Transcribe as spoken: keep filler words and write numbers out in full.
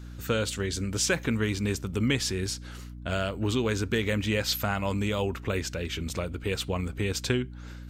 The first reason. The second reason is that the missus uh, was always a big M G S fan on the old PlayStations, like the P S one and the P S two.